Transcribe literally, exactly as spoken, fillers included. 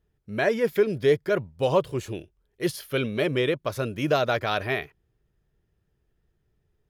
میں یہ فلم دیکھ کر بہت خوش ہوں۔ اس فلم میں میرے پسندیدہ اداکار ہیں۔